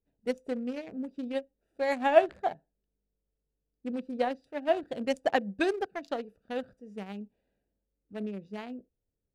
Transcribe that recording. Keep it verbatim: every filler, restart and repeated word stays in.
des te meer moet je je verheugen. Je moet je juist verheugen. En des te uitbundiger zal je verheugd te zijn wanneer zijn